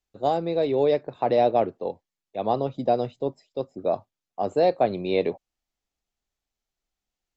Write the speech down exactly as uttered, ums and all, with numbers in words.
長雨がようやく晴れ上がると、山のひだの一つ一つが鮮やかに見える